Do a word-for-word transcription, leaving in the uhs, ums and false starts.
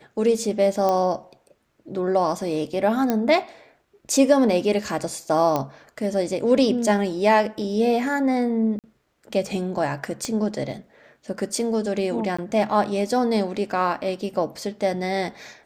우리 집에서 놀러 와서 얘기를 하는데 지금은 아기를 가졌어. 그래서 이제 우리 음, 입장을 이해, 이해하는 게 된 거야, 그 친구들은. 그래서 그 친구들이 어, 우리한테 아, 예전에 우리가 아기가 없을 때는